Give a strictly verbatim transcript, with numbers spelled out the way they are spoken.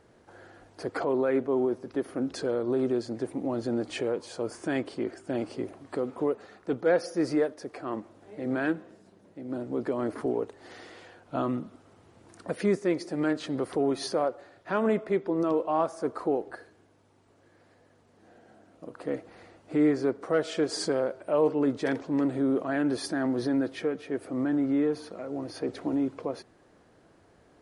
to co-labor with the different uh, leaders and different ones in the church. So thank you, thank you. God, the best is yet to come. Amen? Amen. We're going forward. Um, a few things to mention before we start. How many people know Arthur Cook? Okay. He is a precious uh, elderly gentleman who I understand was in the church here for many years. I want to say twenty plus.